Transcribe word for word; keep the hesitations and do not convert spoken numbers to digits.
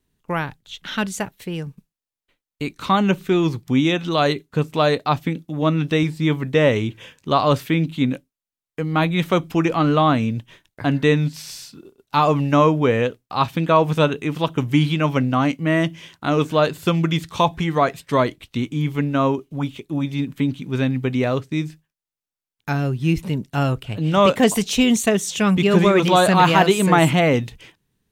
scratch. How does that feel? It kind of feels weird, like, because, like, I think one of the days the other day, like, I was thinking, imagine if I put it online and then out of nowhere, I think I was at, it was like a vision of a nightmare, and it was like somebody's copyright striked it, even though we we didn't think it was anybody else's. Oh, you think? Oh, okay. No, because the tune's so strong, you're worried it's like somebody I had else's. It in my head.